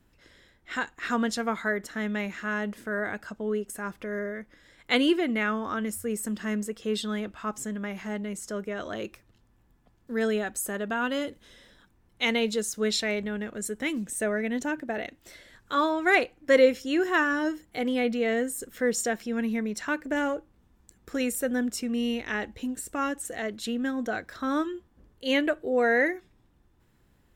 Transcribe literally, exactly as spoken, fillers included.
how, how much of a hard time I had for a couple weeks after. And even now, honestly, sometimes occasionally it pops into my head and I still get like really upset about it. And I just wish I had known it was a thing. So we're going to talk about it. All right. But if you have any ideas for stuff you want to hear me talk about, please send them to me at pinkspots at gmail dot com and or